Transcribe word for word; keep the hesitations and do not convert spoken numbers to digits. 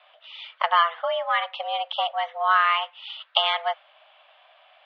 about who you want to communicate with, why, and with